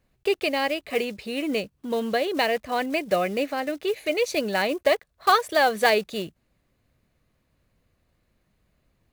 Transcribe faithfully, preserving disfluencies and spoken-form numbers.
कि किनारे खड़ी भीड़ ने मुंबई मैराथन में दौड़ने वालों की फिनिशिंग लाइन तक हौसला अफजाई की।